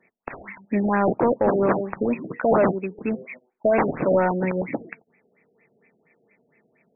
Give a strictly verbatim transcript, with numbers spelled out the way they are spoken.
ntabwo ubuyobozi bw'Ababiligi bwabisobanuye